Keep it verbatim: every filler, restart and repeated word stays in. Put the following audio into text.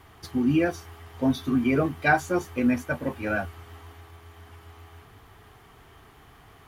Las judías construyeron casas en esta propiedad.